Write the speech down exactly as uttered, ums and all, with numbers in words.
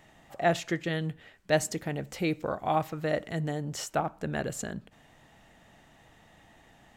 estrogen, best to kind of taper off of it and then stop the medicine.